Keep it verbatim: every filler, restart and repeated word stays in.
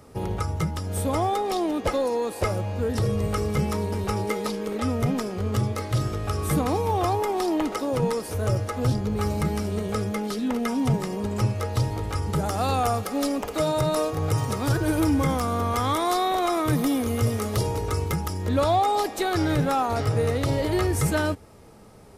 ਸੋਂ ਤੋ ਸਪਨੇ ਨੂੰ, ਸੋਂ ਤੋ ਸਪਨੇ ਮਿਲੂੰ, ਜਾਗੂੰ ਤੋ ਮਨ ਮਾਹੀ, ਲੋਚਨ ਰਾਤੇ ਸਭ